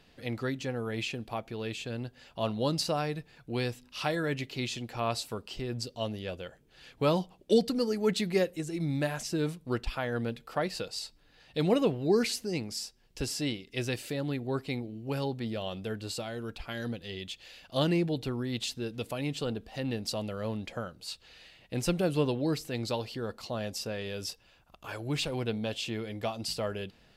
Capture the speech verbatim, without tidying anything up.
and great generation population on one side with higher education costs for kids on the other. Well, ultimately what you get is a massive retirement crisis. And one of the worst things to see is a family working well beyond their desired retirement age, unable to reach the, the financial independence on their own terms. And sometimes one of the worst things I'll hear a client say is, I wish I would have met you and gotten started